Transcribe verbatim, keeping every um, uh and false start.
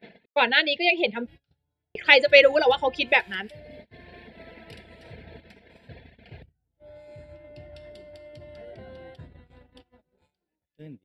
ก่อนหน้านี้ก็ยังเห็นทำใครจะไปรู้หรอว่าเขาคิดแบบนั้น